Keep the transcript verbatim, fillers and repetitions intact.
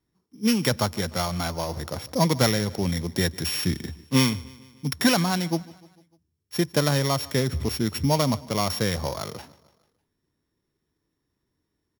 minkä takia tämä on näin vauhdikasta? Onko tälle joku niinku tietty syy? Mm. Mutta kyllä mä niinku sitten lähdin laskee yksi plus yksi. Molemmat pelaa C H L.